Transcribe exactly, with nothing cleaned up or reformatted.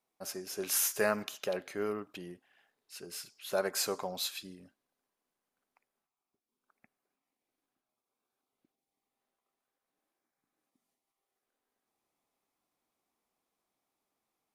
C'est, c'est le système qui calcule, puis c'est, c'est avec ça qu'on se fie.